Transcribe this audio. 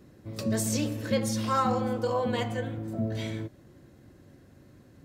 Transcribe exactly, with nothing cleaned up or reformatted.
De Siegfrieds Horn drometten